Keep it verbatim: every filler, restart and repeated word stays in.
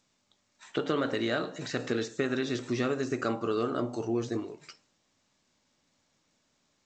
Tot el material, excepte les pedres, es pujava des de Camprodon amb corrues de muls.